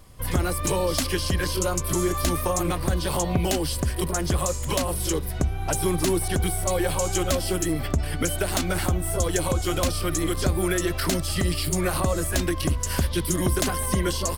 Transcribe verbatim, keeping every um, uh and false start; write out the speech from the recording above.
من از پشت کشیده شدم توی طوفانم، پنجه ها مشت تو پنجه هات باز شد. از اون روز که تو سایه ها جدا شدیم، مثل همه همسایه ها جدا شدیم. دو جوونه کوچیک رو نهال زندگی که تو روز تقسیم شاخ